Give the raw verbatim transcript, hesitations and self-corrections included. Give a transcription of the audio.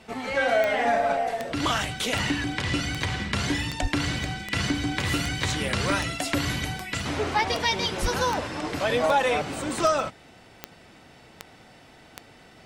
My cat. Yeah, right. Fighting, fighting, 速速 ！Fighting, fighting, 速速！